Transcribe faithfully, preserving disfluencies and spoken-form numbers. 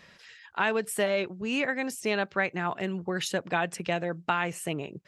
I would say we are going to stand up right now and worship God together by singing.